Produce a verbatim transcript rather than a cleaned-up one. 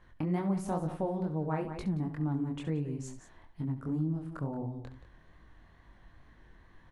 And then we saw the fold of a white tunic among the trees, and a gleam of gold.